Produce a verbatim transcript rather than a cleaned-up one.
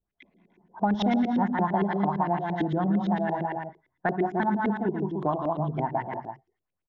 هاشم از بغل خواهرش جدا می‌شود و به سمت فرودگاه می‌دود.